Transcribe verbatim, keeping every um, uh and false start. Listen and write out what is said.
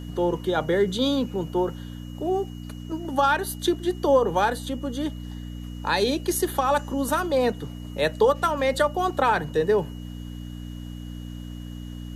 touro que é Aberdeen, com touro, com vários tipos de touro, vários tipos de... Aí que se fala cruzamento. É totalmente ao contrário, entendeu?